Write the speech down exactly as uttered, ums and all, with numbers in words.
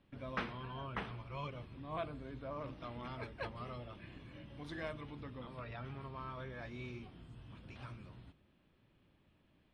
No, no, el camarógrafo. No, el entrevistador. El camarógrafo, el camarógrafo. música dentro punto com. No, pero ya mismo nos van a ver allí masticando.